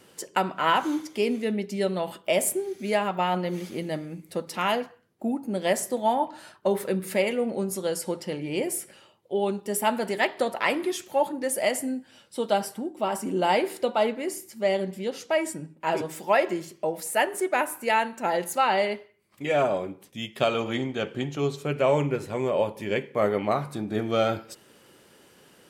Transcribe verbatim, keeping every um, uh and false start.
Am Abend gehen wir mit dir noch essen. Wir waren nämlich in einem total guten Restaurant auf Empfehlung unseres Hoteliers. Und das haben wir direkt dort eingesprochen, das Essen, sodass du quasi live dabei bist, während wir speisen. Also freu dich auf San Sebastian Teil zwei. Ja, und die Kalorien der Pinchos verdauen, das haben wir auch direkt mal gemacht, indem wir